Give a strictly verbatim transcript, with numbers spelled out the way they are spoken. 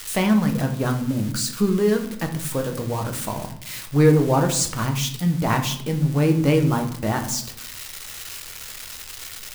family of young minks who lived at the foot of the waterfall, where the water splashed and dashed in the way they liked best.